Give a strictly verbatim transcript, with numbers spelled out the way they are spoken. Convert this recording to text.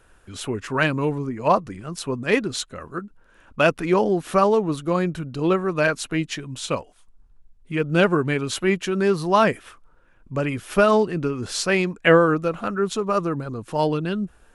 which ran over the audience when they discovered that the old fellow was going to deliver that speech himself. He had never made a speech in his life, but he fell into the same error that hundreds of other men have fallen in.